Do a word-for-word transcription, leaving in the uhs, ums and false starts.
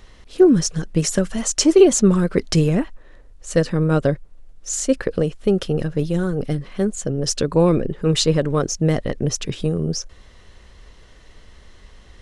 "You must not be so fastidious, Margaret dear," said her mother, secretly thinking of a young and handsome Mister Gorman whom she had once met at Mister Hume's.